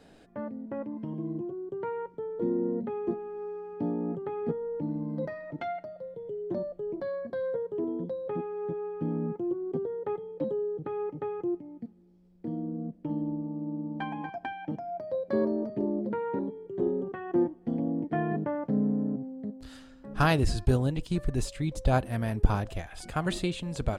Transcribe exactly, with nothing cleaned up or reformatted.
Hi, this is Bill Indicke for the Streets dot M N podcast. Conversations about